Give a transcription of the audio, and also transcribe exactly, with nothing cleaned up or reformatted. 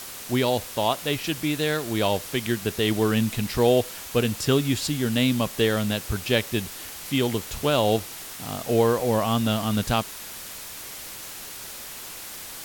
We all thought they should be there. We all figured that they were in control. But until you see your name up there on that projected field of twelve uh, or or on the on the top